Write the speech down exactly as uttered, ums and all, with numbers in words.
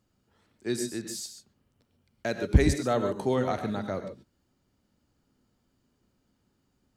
It's it's at the pace that I record, I can knock out